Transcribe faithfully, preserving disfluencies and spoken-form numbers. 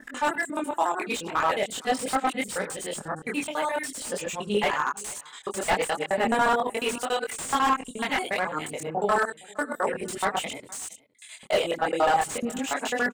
Das ist von den Services from retailers to social media apps. Books that is on M L, Facebook, Slack, email, and more for growing instructions. A evaluate infrastructure